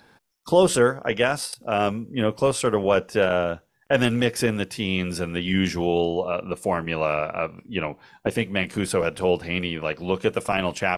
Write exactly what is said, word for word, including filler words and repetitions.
closer, I guess, um, you know, closer to what, uh, and then mix in the teens and the usual, uh, the formula of, you know, I think Mancuso had told Haney, like, look at the final chapter.